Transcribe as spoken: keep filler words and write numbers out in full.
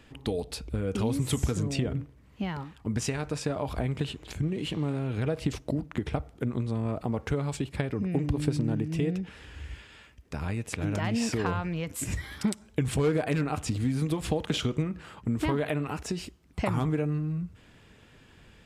dort äh, draußen Ist zu präsentieren. So. Ja. Und bisher hat das ja auch eigentlich, finde ich, immer relativ gut geklappt in unserer Amateurhaftigkeit und mhm. Unprofessionalität. Da jetzt leider dann nicht so. Dann kam jetzt. In Folge einundachtzig, wir sind so fortgeschritten und in Folge ja. einundachtzig Pam. haben wir dann